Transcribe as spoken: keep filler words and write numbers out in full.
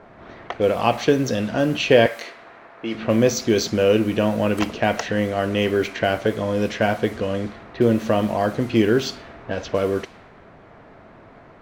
Go to options and uncheck the promiscuous mode. We don't want to be capturing our neighbor's traffic, only the traffic going to and from our computers. That's why we're